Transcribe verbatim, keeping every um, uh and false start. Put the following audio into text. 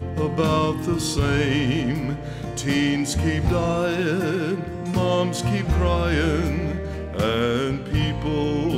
About the same. Teens keep dying, moms keep crying, and people